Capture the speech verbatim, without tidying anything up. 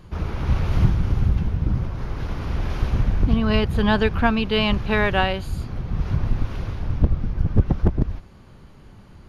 Anyway, it's another crummy day in paradise.